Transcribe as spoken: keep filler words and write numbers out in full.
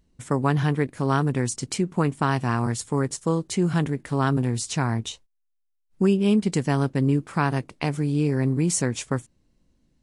for one hundred kilometers to two point five hours for its full two hundred kilometers charge. We aim to develop a new product every year and research for